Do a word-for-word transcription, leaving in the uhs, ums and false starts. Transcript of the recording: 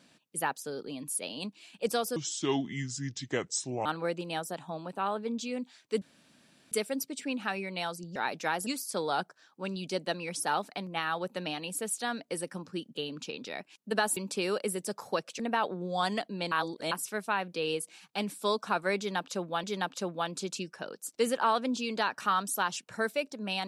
is absolutely insane. It's also so easy to get salon-worthy nails at home with Olive and June. The difference between how your nails dry, dries used to look when you did them yourself and now with the Mani system is a complete game changer. The best thing too is it's a quick in about one minute, lasts for five days and full coverage in up to one in up to one to two coats. Visit olive and june dot com slash perfect man